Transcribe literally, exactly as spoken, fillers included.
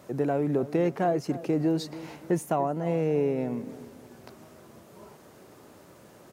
de la biblioteca, decir que ellos estaban... Eh,